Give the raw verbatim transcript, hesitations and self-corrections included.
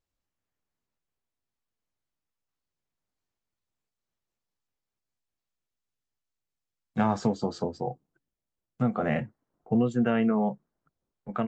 ああ、そうそうそうそう。なんかね、この時代の他